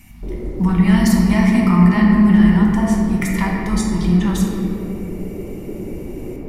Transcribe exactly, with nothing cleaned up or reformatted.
Volvió de su viaje con gran número de notas y extractos de libros